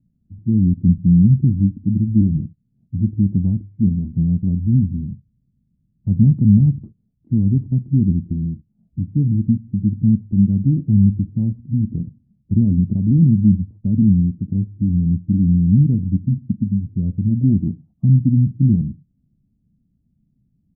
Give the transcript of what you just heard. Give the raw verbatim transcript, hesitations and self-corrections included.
целые континенты жить по-другому, если это вообще можно назвать жизнью. Однако Маск – человек последовательный. Еще в две тысячи девятнадцатом году он написал в Твиттер: реальной проблемой будет старение и сокращение населения мира к две тысячи пятидесятому году, а не перенаселенность.